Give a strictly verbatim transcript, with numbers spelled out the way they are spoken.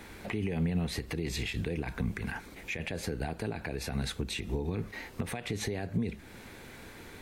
aprilie o mie nouă sute treizeci și doi la Câmpina. Și această dată la care s-a născut și Gogol mă face să-i admir.